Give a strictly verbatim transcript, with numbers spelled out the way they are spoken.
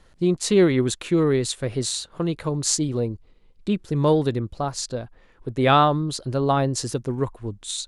The interior was curious for his honeycomb ceiling, deeply moulded in plaster, with the arms and alliances of the Rookwoods,